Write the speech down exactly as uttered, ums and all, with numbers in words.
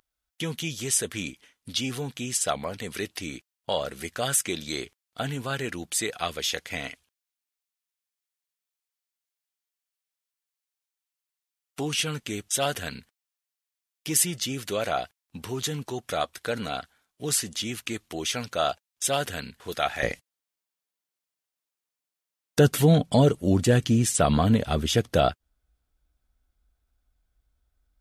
क्योंकि ये सभी जीवों की सामान्य वृद्धि और विकास के लिए अनिवार्य रूप से आवश्यक हैं। पोषण के साधन। किसी जीव द्वारा भोजन को प्राप्त करना उस जीव के पोषण का साधन होता है। तत्वों और ऊर्जा की सामान्य आवश्यकता।